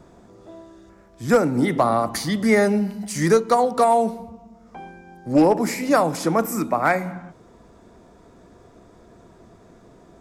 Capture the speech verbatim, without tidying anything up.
任你把皮鞭举得高高，我不需要什么自白。